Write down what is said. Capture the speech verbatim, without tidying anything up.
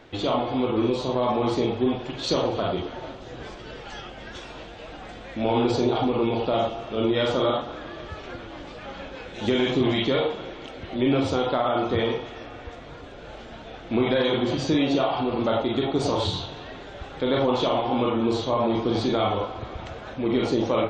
Cheikh Mouhamadou Moustapha mooy seen bunt ci Cheikhul Khadim moom la sëñ Ahmadou Mokhtar doon yeesalaat jële tur bi ca mille neuf cent quarante et un muy daayira bi fi sëriñ Cheikh Ahmadou Mbacké jëkk sos te defoon Cheikh Mouhamadou Moustapha muy président ba mu jël sëñ Fall